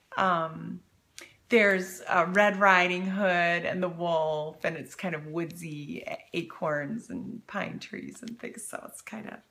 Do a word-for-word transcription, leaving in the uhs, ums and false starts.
Um, there's uh, Red Riding Hood and the wolf, and it's kind of woodsy, acorns and pine trees and things, so it's kind of